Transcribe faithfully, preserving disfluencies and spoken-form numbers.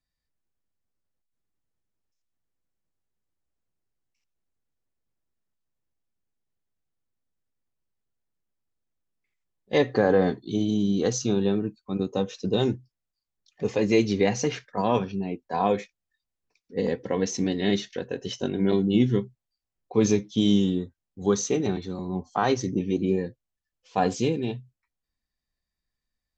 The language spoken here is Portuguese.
É, cara, e assim, eu lembro que quando eu estava estudando, eu fazia diversas provas, né, e tal, é, provas semelhantes para estar testando o meu nível, coisa que você, né, Angela, não faz e deveria fazer, né?